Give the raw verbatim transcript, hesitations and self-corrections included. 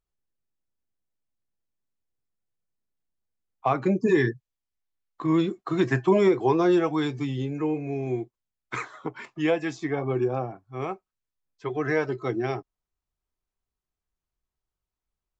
아, 근데 그, 그게 대통령의 권한이라고 해도 이놈의 이 아저씨가 말이야, 어? 저걸 해야 될 거 아니야.